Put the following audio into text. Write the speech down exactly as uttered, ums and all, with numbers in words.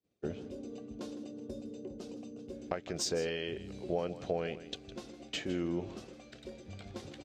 I can say one point two